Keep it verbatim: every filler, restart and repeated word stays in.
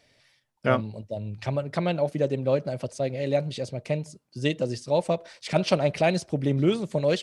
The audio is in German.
Ja. Ähm, und dann kann man, kann man auch wieder den Leuten einfach zeigen, ey, lernt mich erstmal kennen, seht, dass ich es drauf habe. Ich kann schon ein kleines Problem lösen von euch